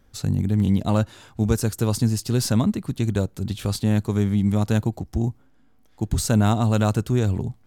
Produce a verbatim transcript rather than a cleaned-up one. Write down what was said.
se někde mění, ale vůbec jak jste vlastně zjistili semantiku těch dat, když vlastně jako vy, vy máte nějakou kupu, kupu sena a hledáte tu jehlu.